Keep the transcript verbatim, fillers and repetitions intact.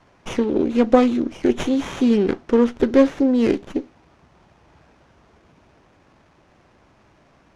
Я боюсь очень сильно, просто до смерти.